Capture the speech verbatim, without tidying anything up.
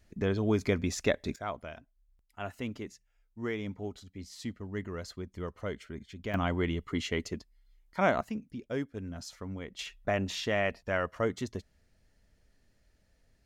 there's always going to be skeptics out there. And I think it's really important to be super rigorous with your approach, which again, I really appreciated. Kind of, I think the openness from which Ben shared their approaches, the